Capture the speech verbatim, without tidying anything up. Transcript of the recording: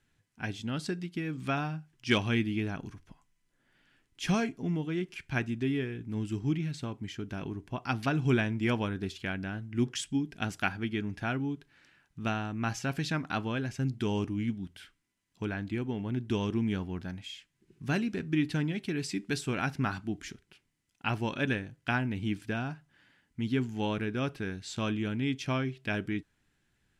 اجناس دیگه و جاهای دیگه در اروپا. چای اون موقع یک پدیده نوظهوری حساب میشد در اروپا. اول هلندیا واردش کردن، لوکس بود، از قهوه گرونتر بود و مصرفش هم اوایل اصلا دارویی بود. هلندیا به عنوان دارو می آوردنش. ولی به بریتانیا که رسید به سرعت محبوب شد. اوایل قرن هفدهم میگه واردات سالیانه چای در بریتانیا